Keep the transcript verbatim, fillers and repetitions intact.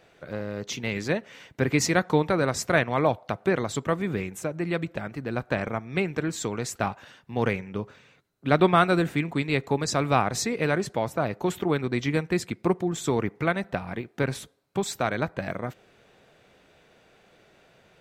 eh, cinese, perché si racconta della strenua lotta per la sopravvivenza degli abitanti della Terra mentre il Sole sta morendo. La domanda del film quindi è come salvarsi, e la risposta è costruendo dei giganteschi propulsori planetari per spostare la Terra